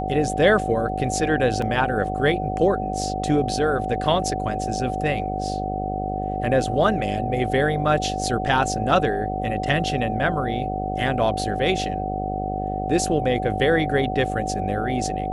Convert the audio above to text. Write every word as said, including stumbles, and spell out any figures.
It is therefore considered as a matter of great importance to observe the consequences of things. And as one man may very much surpass another in attention and memory and observation, this will make a very great difference in their reasoning.